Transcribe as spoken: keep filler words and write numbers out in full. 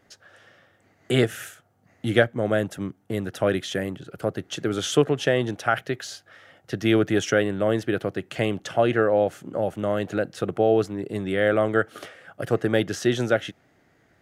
if you get momentum in the tight exchanges. I thought they ch- there was a subtle change in tactics to deal with the Australian line speed. I thought they came tighter off off nine to let so the ball was in the, in the air longer. I thought they made decisions actually